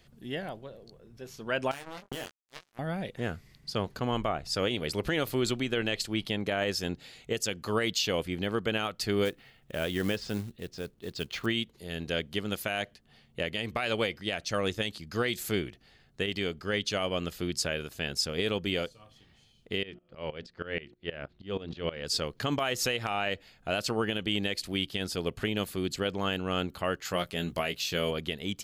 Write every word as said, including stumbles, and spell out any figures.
Yeah, what, what, this is the Red Lion one? Yeah. All right. Yeah. So come on by. So anyways, Leprino Foods will be there next weekend, guys, and it's a great show. If you've never been out to it, uh, you're missing. It's a it's a treat, and uh, given the fact, yeah, and by the way, yeah, Charlie, thank you. Great food. They do a great job on the food side of the fence. So it'll be a It, oh, it's great. Yeah, you'll enjoy it. So come by, say hi. Uh, that's where we're going to be next weekend. So Leprino Foods, Red Lion Run, Car, Truck, and Bike Show. Again,